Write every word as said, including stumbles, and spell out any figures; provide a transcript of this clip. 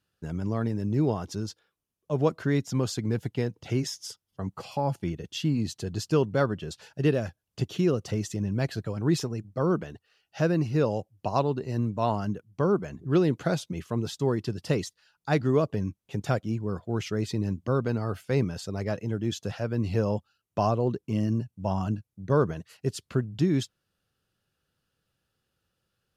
them and learning the nuances of what creates the most significant tastes, from coffee to cheese to distilled beverages. I did a tequila tasting in Mexico, and recently bourbon. Heaven Hill bottled in bond bourbon really impressed me from the story to the taste. I grew up in Kentucky, where horse racing and bourbon are famous, and I got introduced to Heaven Hill bottled in bond bourbon. It's produced